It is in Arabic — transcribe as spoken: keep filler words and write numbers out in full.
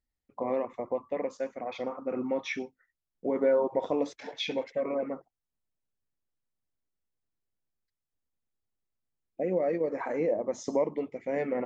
القاهرة، فبضطر أسافر عشان أحضر الماتش و- وب- وبخلص الماتش بضطر أنا. أيوه أيوه، دي حقيقة، بس برضه أنت فاهم،